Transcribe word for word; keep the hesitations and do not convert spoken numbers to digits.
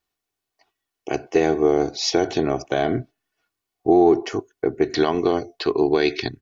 But there were certain of them who took a bit longer to awaken.